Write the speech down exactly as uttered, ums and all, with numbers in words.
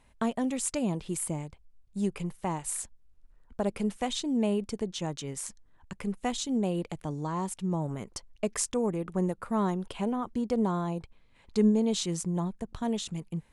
"I understand," he said. "You confess." But a confession made to the judges, a confession made at the last moment, extorted when the crime cannot be denied, diminishes not the punishment in